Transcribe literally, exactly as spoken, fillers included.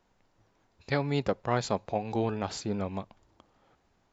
Tell me the price of Punggol Nasi Lemak